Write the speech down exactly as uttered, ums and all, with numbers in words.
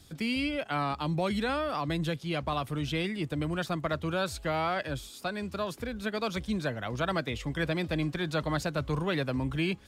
Eh, amb boira, almenys aquí a Palafrugell, i també amb unes temperatures que estan entre els tretze, catorze, quinze graus. Ara mateix, concretament, tenim tretze coma set a Torroella de Montgrí,